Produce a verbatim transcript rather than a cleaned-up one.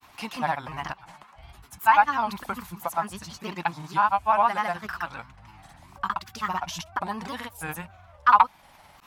Kinderländer. zweitausendfünfundzwanzig wird ein Jahr voller Rekorde. Spannende Rätsel.